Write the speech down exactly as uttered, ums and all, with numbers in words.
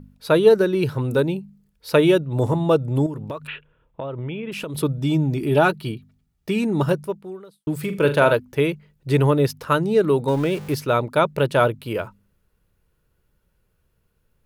सैयद अली हमदनी, सैयद मुहम्मद नूर बख्श और मीर शमसुद्दीन इराकी तीन महत्वपूर्ण सूफ़ी प्रचारक थे जिन्होंने स्थानीय लोगों में इस्लाम का प्रचार किया।